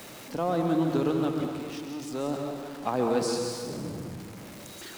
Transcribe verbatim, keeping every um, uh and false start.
Трябва именно да run application за iOS.